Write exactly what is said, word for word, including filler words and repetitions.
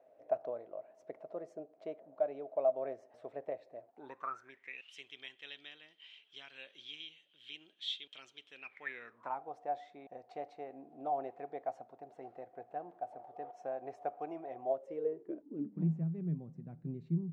spectatorilor. Spectatorii sunt cei cu care eu colaborez sufletește. Le transmit sentimentele mele, iar ei vin și transmit înapoi dragostea și ceea ce nouă ne trebuie ca să putem să interpretăm, ca să putem să ne stăpânim emoțiile. Că în culise avem emoții, dar când ieșim